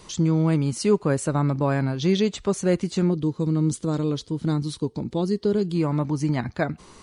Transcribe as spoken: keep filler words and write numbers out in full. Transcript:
Današnju emisiju koja je sa vama Bojana Žižić posvetit ćemo duhovnom stvaralaštvu francuskog kompozitora Guillauma Buzinjaka.